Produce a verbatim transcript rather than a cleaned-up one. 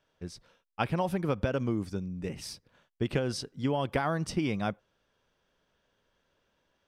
is. I cannot think of a better move than this, because you are guaranteeing... I